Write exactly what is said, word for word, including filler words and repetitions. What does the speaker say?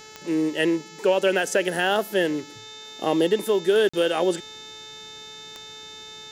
and, and go out there in that second half, and um, it didn't feel good, but I was